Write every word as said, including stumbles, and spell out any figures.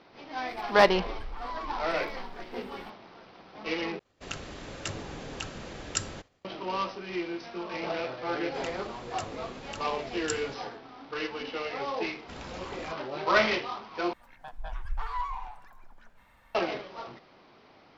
Ready. Alright. Aiming. Velocity, it is still aimed at target. Volunteer is bravely showing his teeth. Bring it! Don't.